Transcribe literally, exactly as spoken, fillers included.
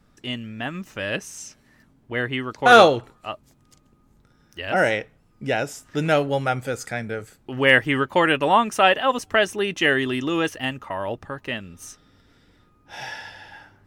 in Memphis, where he recorded. Oh, uh, yes. All right. Yes, the No Will Memphis kind of. Where he recorded alongside Elvis Presley, Jerry Lee Lewis, and Carl Perkins.